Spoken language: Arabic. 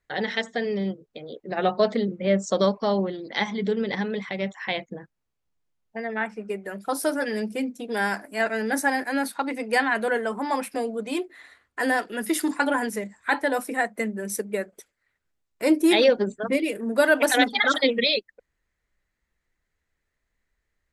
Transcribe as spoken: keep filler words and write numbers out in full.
انا حاسه ان يعني العلاقات اللي هي الصداقه والاهل دول من اهم الحاجات في حياتنا. انا معاكي جدا، خاصة انك انتي ما يعني مثلا انا صحابي في الجامعة دول لو هم مش موجودين انا ما فيش محاضرة هنزلها حتى لو فيها اتندنس بجد. انتي ايوه بالظبط. بتنزلي مجرد احنا بس ما رايحين عشان تعرفي. البريك.